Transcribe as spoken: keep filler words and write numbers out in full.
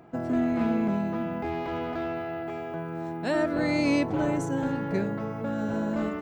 Every place I go.